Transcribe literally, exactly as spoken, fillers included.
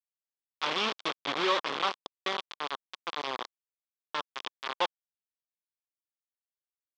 Allí escribió el más